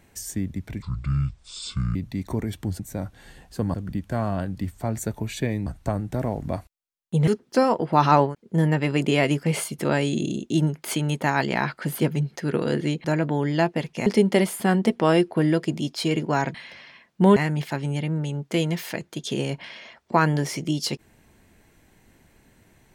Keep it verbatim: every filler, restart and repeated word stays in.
di pregiudizi, di corrispondenza, insomma, abilità, di falsa coscienza, tanta roba. Innanzitutto, wow, non avevo idea di questi tuoi inizi in Italia così avventurosi. Do la bolla perché è molto interessante poi quello che dici riguardo. Molto, eh, mi fa venire in mente in effetti che quando si dice